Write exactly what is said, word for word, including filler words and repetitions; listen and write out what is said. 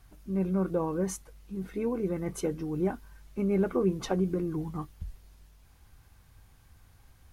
Nel nord-ovest, in Friuli-Venezia Giulia e nella provincia di Belluno.